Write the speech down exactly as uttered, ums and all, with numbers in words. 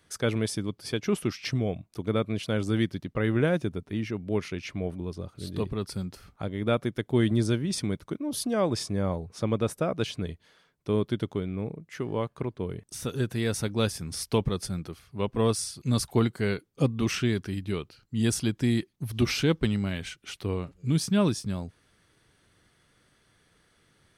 Скажем, если вот ты себя чувствуешь чмом, то когда ты начинаешь завидовать и проявлять это, ты еще больше чмо в глазах людей. Сто процентов. А когда ты такой независимый, такой, ну, снял и снял, самодостаточный, то ты такой, ну, чувак крутой. Это я согласен, сто процентов. Вопрос, насколько от души это идет. Если ты в душе понимаешь, что, ну, снял и снял.